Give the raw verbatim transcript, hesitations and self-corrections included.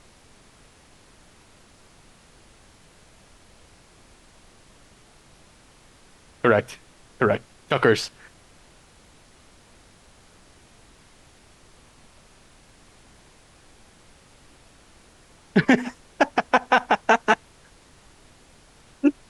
Correct. Correct. Chuckers.